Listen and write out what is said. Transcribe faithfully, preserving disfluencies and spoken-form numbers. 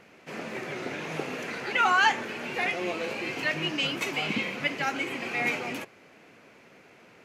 You know what? Don't, don't be mean to me. I haven't done this in a very long time.